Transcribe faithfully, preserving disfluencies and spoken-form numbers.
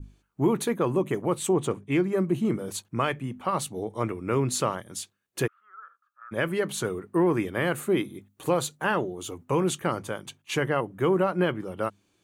We'll take a look at what sorts of alien behemoths might be possible under known science. To hear every episode early and ad-free, plus hours of bonus content, check out go dot nebula dot com.